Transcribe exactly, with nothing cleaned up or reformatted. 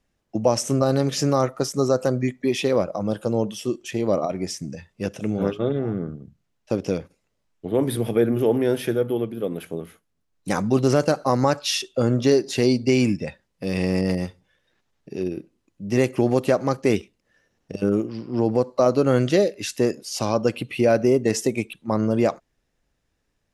Bu Boston Dynamics'in arkasında zaten büyük bir şey var. Amerikan ordusu şeyi var, Ar-Ge'sinde. Yatırımı var. Aha. Tabii tabii. O zaman bizim haberimiz olmayan şeyler de olabilir, anlaşmalar. Yani burada zaten amaç önce şey değildi. Ee, e, direkt robot yapmak değil. Ee, robotlardan önce işte sahadaki piyadeye destek ekipmanları yapmak.